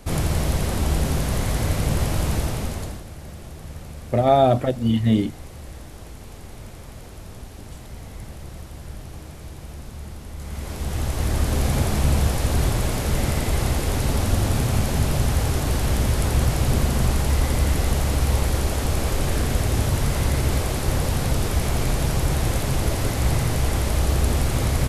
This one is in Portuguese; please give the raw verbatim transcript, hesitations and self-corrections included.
Pra, pra Disney.